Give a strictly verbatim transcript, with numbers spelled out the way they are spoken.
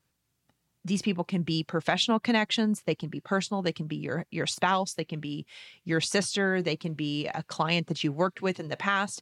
These people can be professional connections. They can be personal. They can be your, your spouse. They can be your sister. They can be a client that you worked with in the past.